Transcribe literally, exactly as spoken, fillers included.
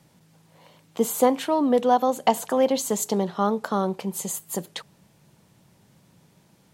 The central mid-levels escalator system in Hong Kong consists of